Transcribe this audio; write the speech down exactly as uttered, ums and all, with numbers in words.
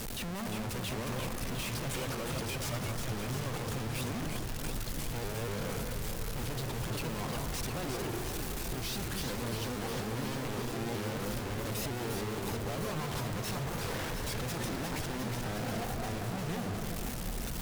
Tu vois, en fait, tu vois, je suis très d'accord avec toi sur ça. On a mis un contrat de film. En fait, j'ai compris que c'était pas le chiffre qui avait un genre de c'est qu'on peut avoir, hein, c'est ça. C'est comme ça que c'est l'acte à la